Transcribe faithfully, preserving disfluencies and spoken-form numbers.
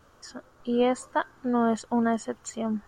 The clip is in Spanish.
y esta no es una excepción.